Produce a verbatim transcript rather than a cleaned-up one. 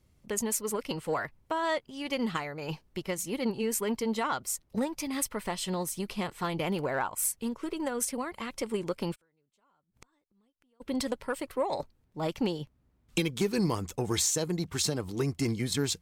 business was looking for. But you didn't hire me because you didn't use LinkedIn Jobs. LinkedIn has professionals you can't find anywhere else, including those who aren't actively looking for a new job, but might be open to the perfect role, like me. In a given month, over seventy percent of LinkedIn users